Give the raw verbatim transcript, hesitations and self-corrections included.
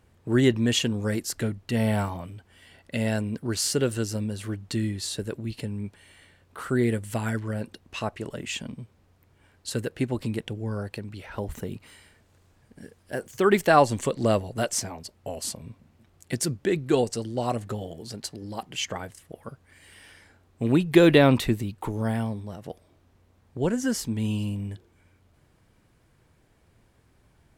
readmission rates go down and recidivism is reduced so that we can create a vibrant population so that people can get to work and be healthy. At thirty thousand foot level, that sounds awesome. It's a big goal. It's a lot of goals. It's a lot to strive for. When we go down to the ground level, what does this mean